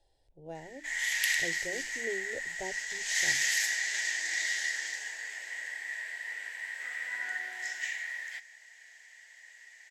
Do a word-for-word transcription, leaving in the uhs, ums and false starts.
Well, I don't mean that you said.